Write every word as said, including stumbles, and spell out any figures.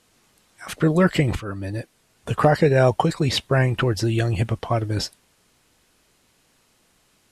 After lurking for a minute, the crocodile quickly sprang towards the young hippopotamus.